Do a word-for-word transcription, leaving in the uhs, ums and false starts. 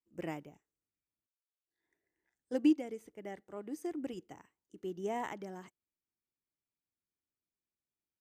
berada. Lebih dari sekedar produser berita, IPedia adalah